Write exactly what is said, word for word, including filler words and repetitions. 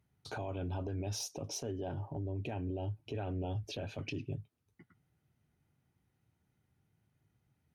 Karlen hade mest att säga om de gamla, granna träfartygen.